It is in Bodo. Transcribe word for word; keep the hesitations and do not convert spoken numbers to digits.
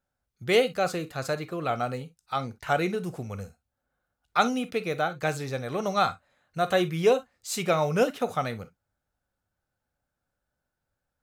बे गासै थासारिखौ लानानै आं थारैनो दुखु मोनो। आंनि पेकेटआ गाज्रि जानायल' नङा, नाथाय बेयो सिगाङावनो खेवखानायमोन!